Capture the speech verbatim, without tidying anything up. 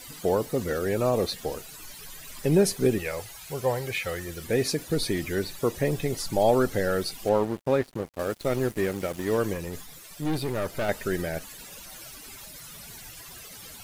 for Bavarian Autosport. In this video, we're going to show you the basic procedures for painting small repairs or replacement parts on your B M W or Mini using our factory mat.